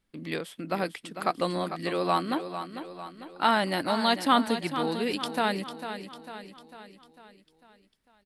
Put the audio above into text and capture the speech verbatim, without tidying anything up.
biliyorsun, daha küçük katlanabilir olanlar. Aynen, onlar çanta gibi oluyor. İki tane